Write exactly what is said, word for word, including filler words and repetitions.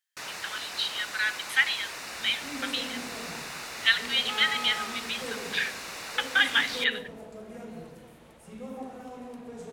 Então a gente ia pra pizzaria, né? Família. Ela que eu ia de mesa em mesa comer pizza. Imagina.